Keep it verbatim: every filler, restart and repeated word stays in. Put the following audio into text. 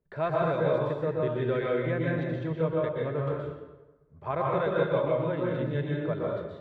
ଖାସରେ ଅବସ୍ଥିତ ଦିଲ୍ଲୀର Indian institute of technology ଭାରତର ଏକ ପ୍ରମୁଖ ଇଞ୍ଜିନିୟରିଂ କଲେଜ।